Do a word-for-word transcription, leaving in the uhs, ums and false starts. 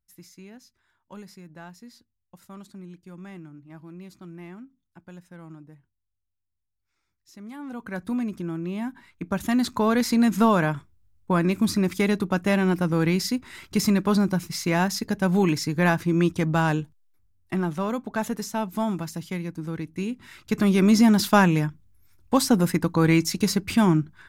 της θυσίας, όλες οι εντάσεις, ο φθόνος των ηλικιωμένων, οι αγωνίες των νέων απελευθερώνονται. Σε μια ανδροκρατούμενη κοινωνία, οι παρθένες κόρες είναι δώρα που ανήκουν στην ευχέρεια του πατέρα να τα δωρήσει και συνεπώς να τα θυσιάσει κατά βούληση, γράφει Μη και Μπάλ. Ένα δώρο που κάθεται σαν βόμβα στα χέρια του δωρητή και τον γεμίζει ανασφάλεια. Πώς θα δοθεί το κορίτσι και σε ποιον,